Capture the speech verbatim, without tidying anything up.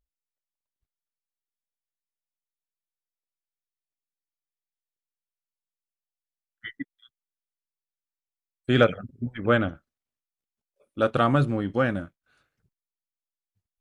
Sí, la trama es muy buena. La trama es muy buena.